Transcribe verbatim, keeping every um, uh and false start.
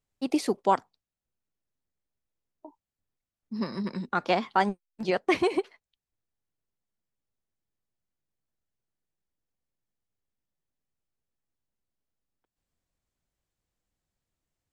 I T support. Oke, lanjut.